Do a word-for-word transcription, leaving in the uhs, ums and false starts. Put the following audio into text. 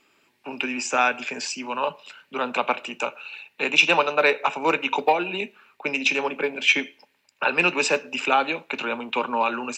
punto di vista difensivo, no? Durante la partita. Eh, decidiamo di andare a favore di Cobolli, quindi decidiamo di prenderci almeno due set di Flavio, che troviamo intorno all'uno